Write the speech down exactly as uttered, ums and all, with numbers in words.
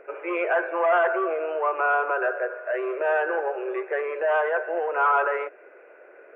في أزواجهم وما ملكت أيمانهم لكي لا يكون عليهم